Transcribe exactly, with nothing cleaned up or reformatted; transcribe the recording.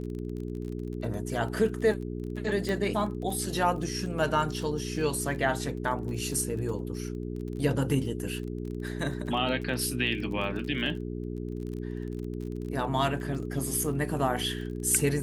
Evet ya, kırk derecede insan o sıcağı düşünmeden çalışıyorsa gerçekten bu işi seviyordur. Ya da delidir. Mağara kazısı değildi bu arada, değil mi? Ya mağara kazısı ne kadar serin